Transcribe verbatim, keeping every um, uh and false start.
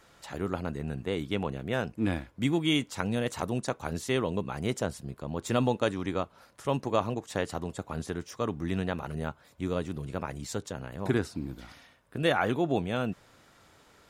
자료를 하나 냈는데 이게 뭐냐면 네. 미국이 작년에 자동차 관세를 언급 많이 했지 않습니까? 뭐 지난번까지 우리가 트럼프가 한국차에 자동차 관세를 추가로 물리느냐 마느냐 이거 가지고 논의가 많이 있었잖아요. 그렇습니다. 근데 알고 보면